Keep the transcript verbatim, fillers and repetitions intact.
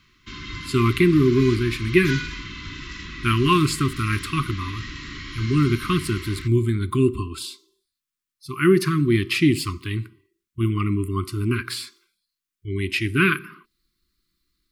So I came to a realization again that a lot of stuff that I talk about, and one of the concepts is moving the goalposts. So every time we achieve something, we want to move on to the next. When we achieve that,